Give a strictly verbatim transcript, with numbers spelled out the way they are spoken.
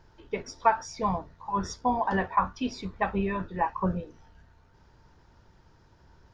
d'extraction correspond à la partie supérieure de la colline.